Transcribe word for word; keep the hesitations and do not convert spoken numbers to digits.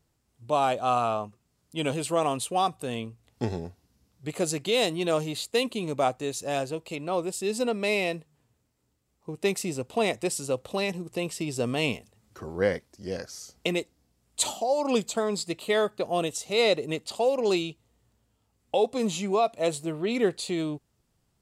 by, uh, you know, his run on Swamp Thing. Mm-hmm. Because, again, you know, he's thinking about this as, okay, no, this isn't a man who thinks he's a plant. This is a plant who thinks he's a man. Correct, yes. And it totally turns the character on its head, and it totally opens you up as the reader to